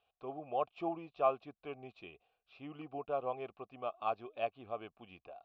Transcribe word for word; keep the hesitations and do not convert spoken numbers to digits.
তবু মঠচৌরি চালচিত্রের নিচে শিউলি বোঁটা রঙের প্রতিমা আজও একইভাবে পূজিতা।